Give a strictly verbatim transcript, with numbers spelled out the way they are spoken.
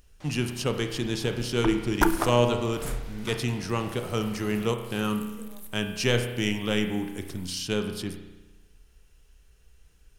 range of topics in this episode, including fatherhood, getting drunk at home during lockdown, and Jeff being labelled a conservative